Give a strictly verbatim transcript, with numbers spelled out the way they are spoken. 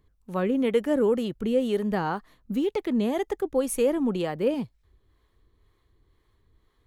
வழி நெடுக ரோடு இப்படியே இருந்தா வீட்டுக்கு நேரத்துக்கு போய் சேர முடியாதே.